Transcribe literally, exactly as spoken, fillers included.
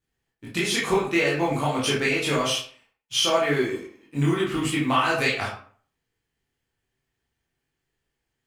Det sekund, det album kommer tilbage til os, så er det nu er det pludselig meget værd.